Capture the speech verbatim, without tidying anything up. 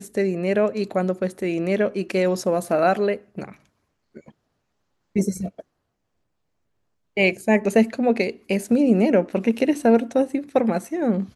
este dinero y cuándo fue este dinero y qué uso vas a darle. No. Sí, sí, sí. Exacto, o sea, es como que es mi dinero, ¿por qué quieres saber toda esa información?